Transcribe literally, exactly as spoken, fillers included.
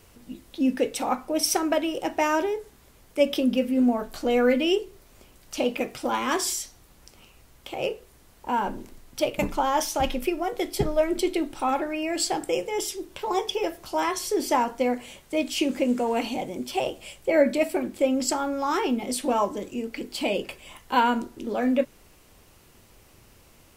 you could talk with somebody about it. They can give you more clarity. Take a class, okay? Um, take a class, like if you wanted to learn to do pottery or something, there's plenty of classes out there that you can go ahead and take. There are different things online as well that you could take. Um, learn to